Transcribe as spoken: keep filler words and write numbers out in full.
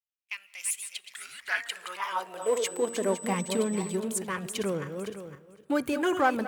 កាន់តែស៊ីជំរឿដែលជំរុញឲ្យមនុស្សឆ្ពោះទៅរកការជ្រុលនិយមស្ដាំជ្រុលមួយទៀតនោះរដ្ឋមន្